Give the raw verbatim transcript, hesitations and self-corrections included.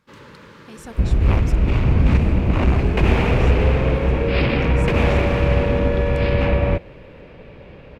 Hey, selfish babes.